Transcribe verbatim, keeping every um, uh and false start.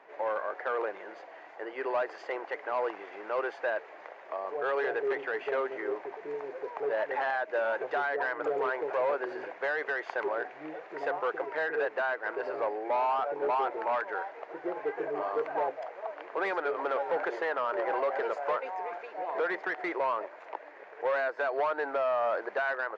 or, or Carolinians, and they utilize the same technologies. You notice that um, earlier the picture I showed you that had the diagram of the Flying Proa. This is very, very similar, except for compared to that diagram, this is a lot, lot larger. Um, one thing I'm going to focus in on, you're going to look in the front, thirty-three feet long, whereas that one in the, in the diagram is